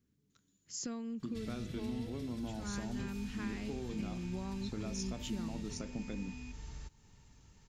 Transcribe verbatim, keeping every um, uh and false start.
Ils passent de nombreux moments ensemble, mais Oona se lasse rapidement de sa compagnie.